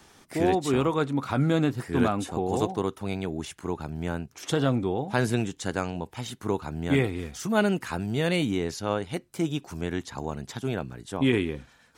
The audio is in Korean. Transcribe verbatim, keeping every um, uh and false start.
그렇죠. 뭐 여러 가지 뭐 감면 혜택도 그렇죠. 많고 고속도로 통행료 오십 퍼센트 감면, 주차장도 환승 주차장 뭐 팔십 퍼센트 감면, 예, 예. 수많은 감면에 의해서 혜택이 구매를 좌우하는 차종이란 말이죠. 예, 예.